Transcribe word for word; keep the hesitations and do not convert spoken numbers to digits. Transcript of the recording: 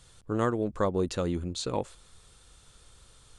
Bernardo will probably tell you himself.